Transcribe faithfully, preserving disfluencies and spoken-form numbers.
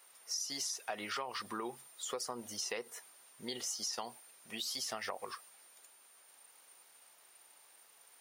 six allée Georges Blot, soixante-dix-sept mille six cents Bussy-Saint-Georges